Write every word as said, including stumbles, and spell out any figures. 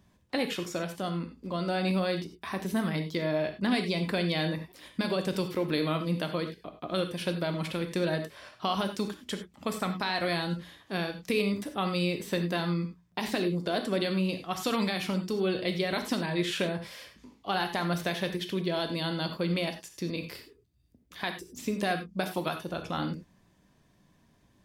Elég sokszor azt tudom gondolni, hogy hát ez nem egy, nem egy ilyen könnyen megoldható probléma, mint ahogy adott esetben most, ahogy tőled hallhattuk, csak hoztam pár olyan tényt, ami szerintem e felé mutat, vagy ami a szorongáson túl egy ilyen racionális alátámasztását is tudja adni annak, hogy miért tűnik hát szinte befogadhatatlan